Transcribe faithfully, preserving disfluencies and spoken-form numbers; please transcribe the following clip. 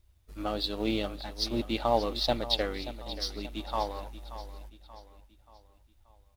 Mausoleum at Sleepy Hollow Cemetery in Sleepy Hollow.